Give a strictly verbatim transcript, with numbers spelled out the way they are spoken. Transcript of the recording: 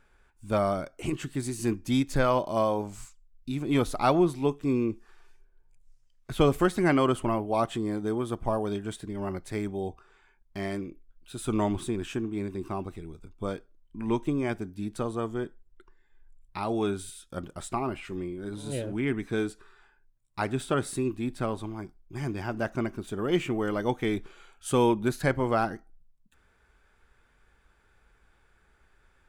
the intricacies and detail of even, you know, so I was looking. So the first thing I noticed when I was watching it, there was a part where they're just sitting around a table and it's just a normal scene. There shouldn't be anything complicated with it. But looking at the details of it, I was astonished for me. It was just yeah. weird because I just started seeing details. I'm like, man, they have that kind of consideration where like, okay, so this type of act,